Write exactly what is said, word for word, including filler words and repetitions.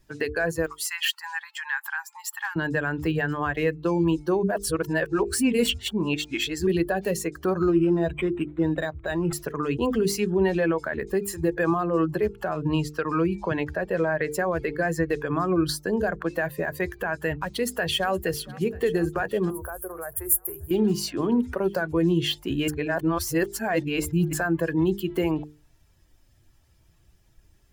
de gaze rusești în regiunea transnistreană de la întâi ianuarie două mii douăzeci, nevloxire și vizibilitatea sectorului energetic din dreapta Nistrului, inclusiv unele localități de pe malul drept al Nistrului, conectate la rețeaua de gaze de pe malul stâng, ar putea fi afectate. Acesta și alte subiecte dezbatem în cadrul acestei emisiuni. Protagoniștii este la noseța este Alexander Nikitenko.